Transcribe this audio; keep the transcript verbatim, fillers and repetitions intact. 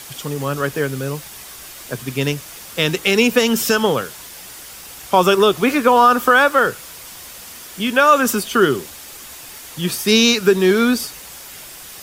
Verse twenty-one, right there in the middle, at the beginning. And anything similar. Paul's like, look, we could go on forever. You know this is true. You see the news.